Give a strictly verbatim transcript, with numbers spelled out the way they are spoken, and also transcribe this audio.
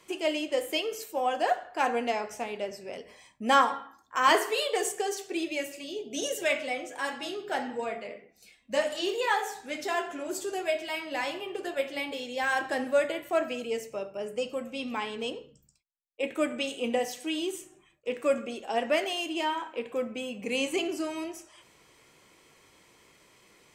basically the sinks for the carbon dioxide as well. Now, as we discussed previously, these wetlands are being converted. The areas which are close to the wetland, lying into the wetland area, are converted for various purposes. They could be mining, it could be industries, it could be urban area, it could be grazing zones.